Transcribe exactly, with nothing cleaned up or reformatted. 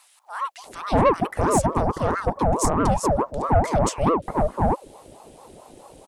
I'd be funny if I got something here out of this gizmo blue country.